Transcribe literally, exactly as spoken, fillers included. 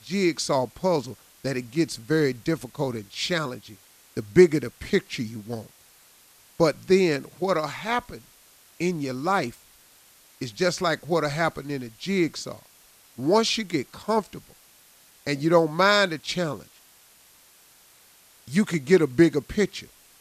jigsaw puzzle that it gets very difficult and challenging, the bigger the picture you want. But then what'll happen in your life is just like what'll happen in a jigsaw. Once you get comfortable and you don't mind the challenge, you could get a bigger picture.